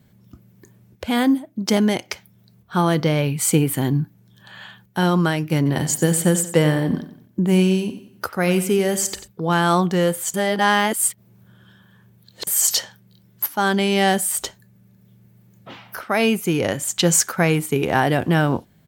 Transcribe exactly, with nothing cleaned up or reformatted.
Pandemic holiday season. Oh my goodness, this has been the craziest, wildest, funniest, craziest, just crazy. I don't know